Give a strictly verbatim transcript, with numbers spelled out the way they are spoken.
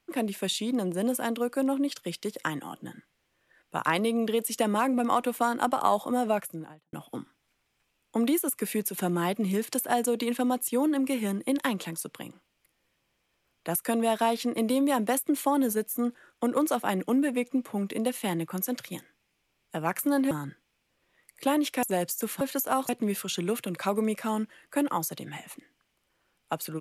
Man kann die verschiedenen Sinneseindrücke noch nicht richtig einordnen. Bei einigen dreht sich der Magen beim Autofahren aber auch im Erwachsenenalter noch um. Um dieses Gefühl zu vermeiden, hilft es also, die Informationen im Gehirn in Einklang zu bringen. Das können wir erreichen, indem wir am besten vorne sitzen und uns auf einen unbewegten Punkt in der Ferne konzentrieren. Erwachsenen hören. Kleinigkeiten selbst zu fahren, hilft es auch, wie frische Luft und Kaugummi kauen, können außerdem helfen. Absolut